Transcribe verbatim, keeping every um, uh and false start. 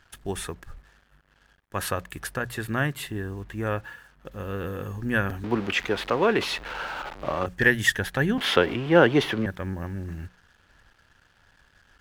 способ посадки. Кстати, знаете, вот я, э, у меня бульбочки оставались, э, периодически остаются, и я, есть у меня там... Э,